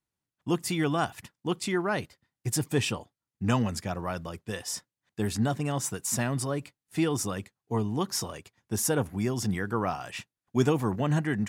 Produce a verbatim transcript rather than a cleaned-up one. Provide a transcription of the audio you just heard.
Look to your left. Look to your right. It's official. No one's got a ride like this. There's nothing else that sounds like, feels like, or looks like the set of wheels in your garage. With over one hundred